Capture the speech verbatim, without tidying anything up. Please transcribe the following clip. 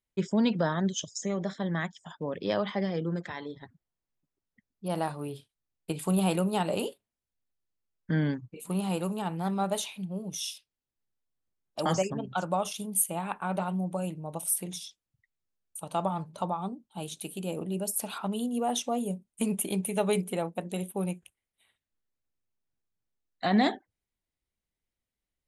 تليفونك بقى عنده شخصية ودخل معاكي في حوار، ايه اول حاجة هيلومك عليها؟ يا لهوي. تليفوني هيلومني على ايه؟ امم. تليفوني هيلومني على ان انا ما بشحنهوش، ودايما اصلا. اربعة وعشرين ساعة قاعدة على الموبايل ما بفصلش. فطبعا طبعا هيشتكي لي، هيقول لي بس ارحميني بقى شوية. انت انت طب انت لو كان تليفونك؟ انا